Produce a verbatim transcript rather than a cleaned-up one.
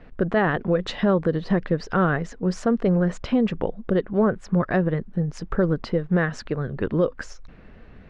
But that which held the detective's eyes was something less tangible, but at once more evident than superlative masculine good looks.